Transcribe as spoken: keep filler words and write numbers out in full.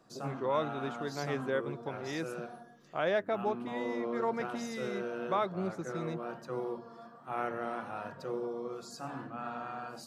alguns jogos, eu deixo ele na reserva no começo. Aí acabou que virou meio que bagunça, assim, né?